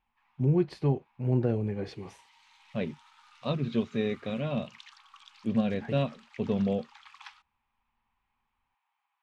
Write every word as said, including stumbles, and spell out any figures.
もう一度問題をお願いします。はい。ある女性から生まれはい。た子供